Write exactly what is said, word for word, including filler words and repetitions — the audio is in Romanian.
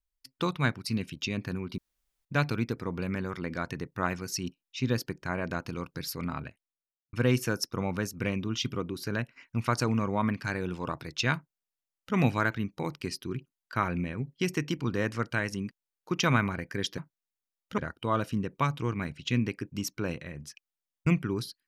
tot mai puțin eficient în ultimii ani, datorită problemelor legate de privacy și respectarea datelor personale. Vrei să-ți promovezi brandul și produsele în fața unor oameni care îl vor aprecia? Promovarea prin podcasturi, ca al meu, este tipul de advertising cu cea mai mare creștere, promovarea actuală fiind de patru ori mai eficient decât display ads. În plus,